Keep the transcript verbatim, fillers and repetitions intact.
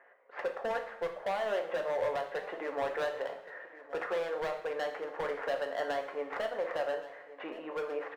supports requiring General Electric to do more dredging. Between roughly nineteen forty-seven and nineteen seventy-seven, G E released